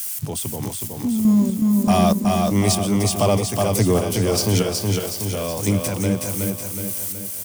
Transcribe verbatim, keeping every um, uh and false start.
spôsobom, spôsobom, spôsobom. A, a myslím, že to spadá do tej kategórie, že jasne, že jasne, že jasne, že internet, internet, internet.